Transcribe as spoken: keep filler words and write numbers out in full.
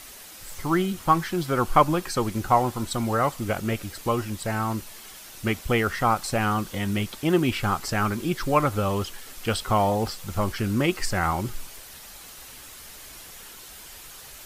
three functions that are public, so we can call them from somewhere else. We've got make explosion sound, make player shot sound, and make enemy shot sound, and each one of those just calls the function make sound.